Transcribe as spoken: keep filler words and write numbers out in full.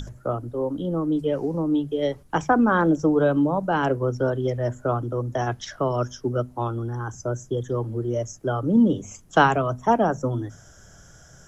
رفراندوم اینو میگه اونو میگه. اصلا منظور ما برگزاری رفراندوم در چارچوب قانون اساسی جمهوری اسلامی نیست، فراتر از اونه.